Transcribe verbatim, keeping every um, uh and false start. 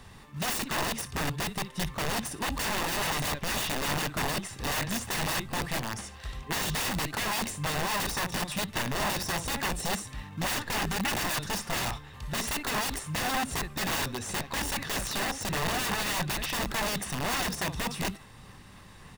D C Comics pour Detective Comics ou comme on les appelle chez Marvel Comics, la distinguée concurrence. L'âge d'or des comics de mille neuf cent trente-huit à mille neuf cent cinquante-six marque le début de notre histoire. D C Comics demande cette période. Sa consécration, c'est le Marvel Action Comics en mille neuf cent trente-huit